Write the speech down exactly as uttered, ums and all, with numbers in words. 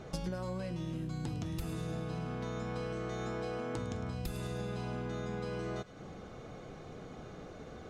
blowing in the